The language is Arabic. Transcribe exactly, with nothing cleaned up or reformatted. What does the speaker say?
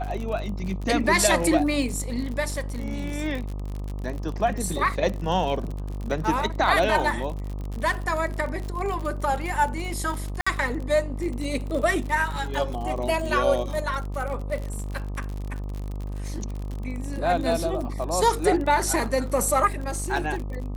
ايوه انت جبتها الباشا تلميذ الباشا تلميذ. ده انت طلعت في الافات نار، ده انت ضحكت عليا والله. ده انت وانت بتقوله بالطريقه دي شفتها البنت دي وهي بتدلع وتمل على الترابيزه. لا لا لا خلاص شفت المشهد انت الصراحه مثلت.